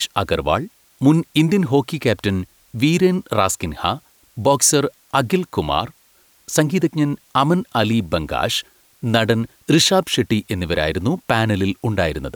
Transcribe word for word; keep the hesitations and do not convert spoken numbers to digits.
അഗർവാൾ, മുൻ Indian hockey captain Viren Rasquinha, boxer Akhil Kumar, സംഗീതജ്ഞൻ അമൻ അലി ബംഗാഷ്, നടൻ ഋഷാബ് ഷെട്ടി എന്നിവരായിരുന്നു പാനലിൽ ഉണ്ടായിരുന്നത്.